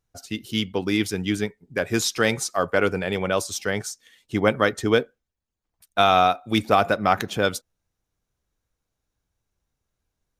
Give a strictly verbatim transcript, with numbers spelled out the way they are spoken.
He, he believes in using that his strengths are better than anyone else's strengths. He went right to it. Uh, we thought that Makhachev's